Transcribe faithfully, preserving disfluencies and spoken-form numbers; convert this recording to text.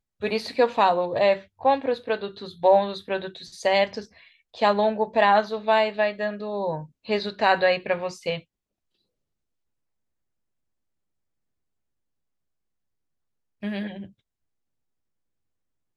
Por isso que eu falo, é, compra os produtos bons, os produtos certos, que a longo prazo vai, vai dando resultado aí para você.